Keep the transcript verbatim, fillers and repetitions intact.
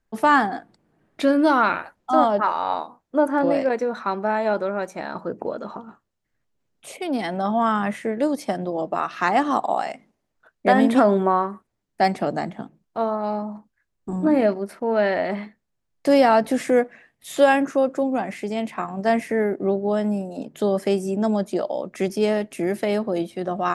饭。真的啊，这么哦，好？那他那对，个这个航班要多少钱啊？回国的话，去年的话是六千多吧，还好哎，人单民币程吗？单程单程。哦，那嗯，也不错哎。对呀，就是虽然说中转时间长，但是如果你坐飞机那么久，直接直飞回去的话，